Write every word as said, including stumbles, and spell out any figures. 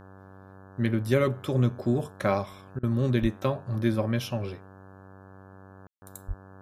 Mais le dialogue tourne court car le monde et les temps ont désormais changé.